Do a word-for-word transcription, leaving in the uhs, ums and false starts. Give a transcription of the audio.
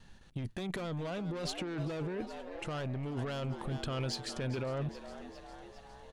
You think I'm Limebluster Leverett, trying to move around Quintana's extended arm?